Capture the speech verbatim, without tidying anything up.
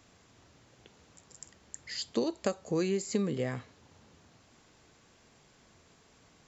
что такое земля